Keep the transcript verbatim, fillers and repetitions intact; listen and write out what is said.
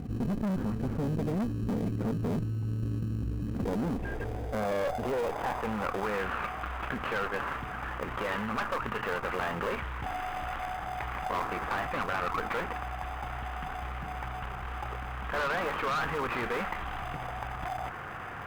Vad var den första från det där? Uh, hello, it's Captain with Jervis again. Am I talking to Joseph Langley? While he's typing, I'm going to have a quick drink. Hello there, yes you are, and who would you be?